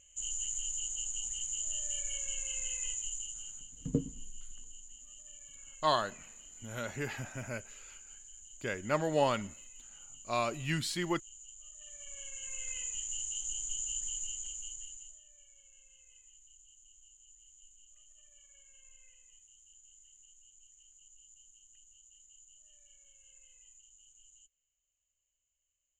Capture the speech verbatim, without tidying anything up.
All right. Okay, number one, uh, you see what...